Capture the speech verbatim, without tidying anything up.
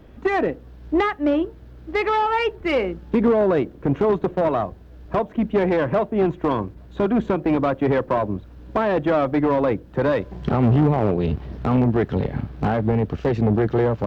Did it? Not me. Vigorol eight did. Vigorol eight controls the fallout, helps keep your hair healthy and strong. So do something about your hair problems. Buy a jar of Vigorol eight today. I'm Hugh Holloway. I'm a bricklayer. I've been a professional bricklayer for